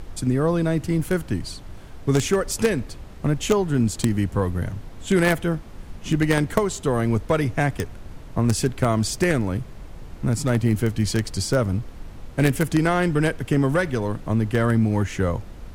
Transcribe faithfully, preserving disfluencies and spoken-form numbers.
in the early nineteen fifties, with a short stint on a children's T V program. Soon after, she began co-starring with Buddy Hackett on the sitcom Stanley, and that's nineteen fifty-six to seven, and in fifty-nine, Burnett became a regular on The Gary Moore Show.